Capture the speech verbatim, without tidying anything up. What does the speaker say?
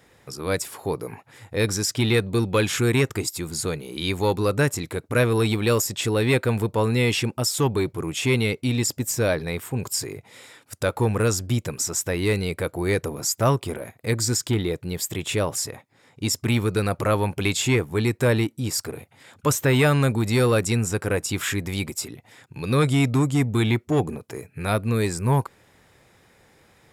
Звать входом. Экзоскелет был большой редкостью в зоне, и его обладатель, как правило, являлся человеком, выполняющим особые поручения или специальные функции. В таком разбитом состоянии, как у этого сталкера, экзоскелет не встречался. Из привода на правом плече вылетали искры. Постоянно гудел один закоротивший двигатель. Многие дуги были погнуты. На одной из ног